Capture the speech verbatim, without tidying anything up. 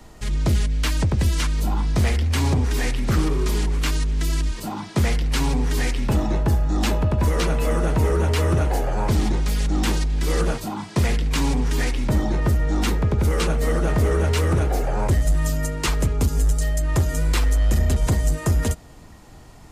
Make it move, make it groove. Make it move, make it move. Burn up, burn up, burn up, burn up. Burn up, make it move, make it move. Burn up, burn up, burn up, burn up.